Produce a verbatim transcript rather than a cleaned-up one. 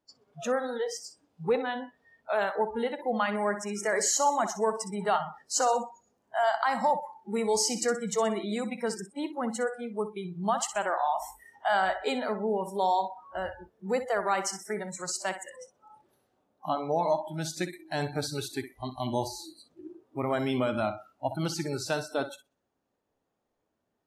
journalists, women, uh, or political minorities, there is so much work to be done. So uh, I hope we will see Turkey join the E U, because the people in Turkey would be much better off uh, in a rule of law uh, with their rights and freedoms respected. I'm more optimistic and pessimistic on, on both. What do I mean by that? Optimistic in the sense that